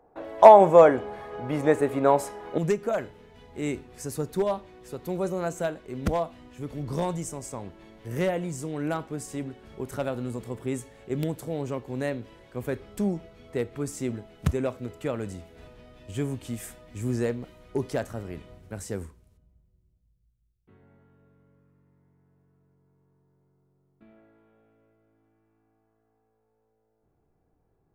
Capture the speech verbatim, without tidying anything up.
En vol, business et finance, on décolle. Et que ce soit toi, que ce soit ton voisin dans la salle et moi, je veux qu'on grandisse ensemble. Réalisons l'impossible au travers de nos entreprises et montrons aux gens qu'on aime qu'en fait tout est possible dès lors que notre cœur le dit. Je vous kiffe, je vous aime, au quatre avril. Merci à vous.